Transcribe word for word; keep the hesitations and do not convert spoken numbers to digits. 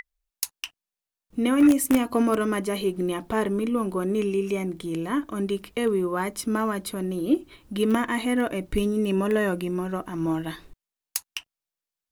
Ne onyis nyako moro ma jahigini apar miluongo ni Lilian Giller ondik e wi wach ma wacho ni, "Gima ahero e pinyni moloyo gimoro amora".